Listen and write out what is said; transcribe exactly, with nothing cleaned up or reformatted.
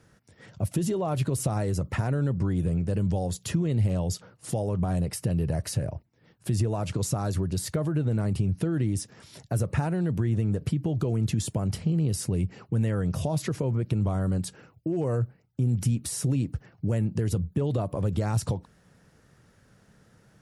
A physiological sigh is a pattern of breathing that involves two inhales followed by an extended exhale. Physiological sighs were discovered in the nineteen thirties as a pattern of breathing that people go into spontaneously when they are in claustrophobic environments or in deep sleep when there's a buildup of a gas called